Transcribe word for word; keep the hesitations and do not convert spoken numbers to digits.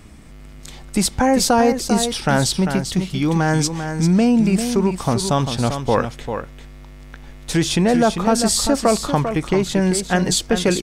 This parasite, this parasite is transmitted, is transmitted to humans, to humans mainly, mainly through consumption, consumption of pork. Of pork. Trichinella causes several complications, complications and especially